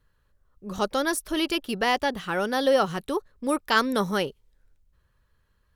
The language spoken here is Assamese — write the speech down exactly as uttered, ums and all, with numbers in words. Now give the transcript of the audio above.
ঘটনাস্থলীতে কিবা এটা ধাৰণা লৈ অহাটো মোৰ কাম নহয়।